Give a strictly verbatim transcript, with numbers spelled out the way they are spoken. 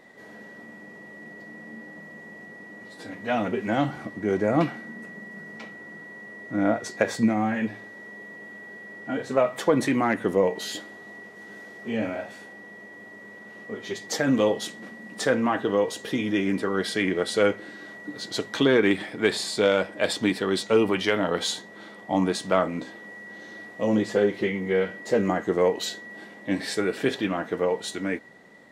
Let's turn it down a bit now. I'll go down. Uh, that's S nine, and it's about twenty microvolts E M F, which is ten volts, ten microvolts P D into a receiver. So, so clearly this uh, S meter is over generous on this band, only taking uh, ten microvolts instead of fifty microvolts to make